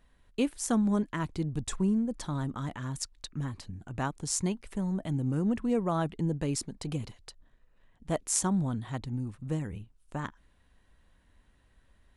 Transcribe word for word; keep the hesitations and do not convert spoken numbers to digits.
If someone acted between the time I asked Manton about the snake film and the moment we arrived in the basement to get it, that someone had to move very fast.